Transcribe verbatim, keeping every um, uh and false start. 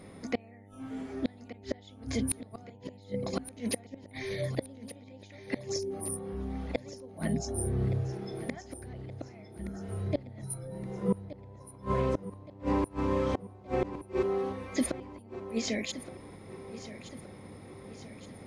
their learning their obsession with the vacation, larger judgments, leading to take shortcuts, illegal ones. That's what got you fired. It's a funny thing about research. Research.